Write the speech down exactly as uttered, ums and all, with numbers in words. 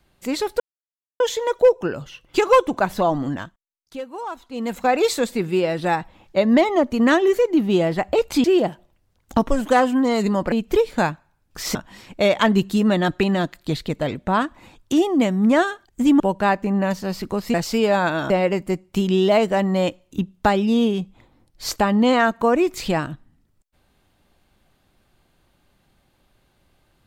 αυτός είναι κούκλος. Κι εγώ του καθόμουνα. Κι εγώ αυτήν ευχαρίστως τη βίαζα. Εμένα την άλλη δεν τη βίαζα. Έτσι, όπως βγάζουν δημοπράτες τρίχα, ε, αντικείμενα, πίνακες κτλ. Είναι μια δημο... κάτι να σας σηκωθεί. Ξέρετε τι λέγανε οι παλιοί στα νέα κορίτσια?